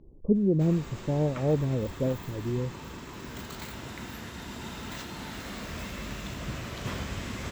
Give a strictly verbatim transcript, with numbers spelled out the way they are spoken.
Couldn't you manage to fall all by yourself, my dear?